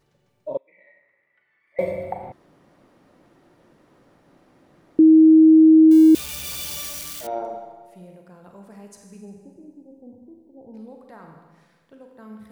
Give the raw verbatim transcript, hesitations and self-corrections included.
Oke. Uh, Via lokale overheidsgebieden zitten in lockdown. De lockdown